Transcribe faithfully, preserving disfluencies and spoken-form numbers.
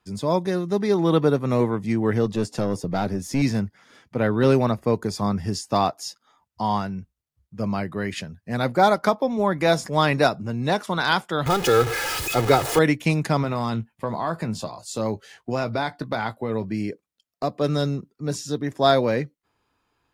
And so I'll give, there'll be a little bit of an overview where he'll just tell us about his season, but I really want to focus on his thoughts on the migration. And I've got a couple more guests lined up. The next one after Hunter, I've got Freddie King coming on from Arkansas. So we'll have back to back where it'll be up in the Mississippi Flyway